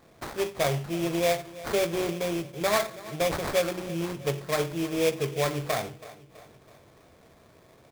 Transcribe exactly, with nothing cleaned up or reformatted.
the criteria, so they may not necessarily use the criteria to qualify.